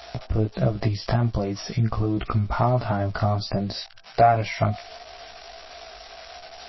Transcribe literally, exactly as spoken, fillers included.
Output of these templates include compile time constants, data structure,